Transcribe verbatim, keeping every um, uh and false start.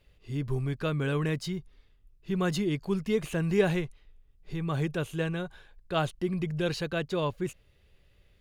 ही भूमिका मिळवण्याची ही माझी एकुलती एक संधी आहे हे माहीत असल्यानं कास्टिंग दिग्दर्शकाच्या ऑफिस